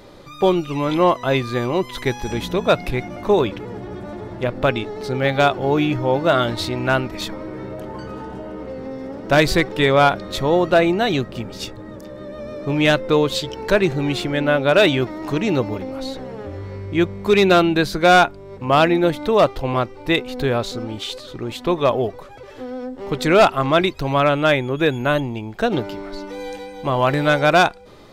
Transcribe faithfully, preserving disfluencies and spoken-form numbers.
本爪のアイゼンをつけてる人が結構いる。やっぱり爪が多い方が安心なんでしょう。大雪渓は長大な雪道。踏み跡をしっかり踏みしめながらゆっくり登ります。ゆっくりなんですが、周りの人は止まって一休みする人が多く、こちらはあまり止まらないので何人か抜きます。回りながら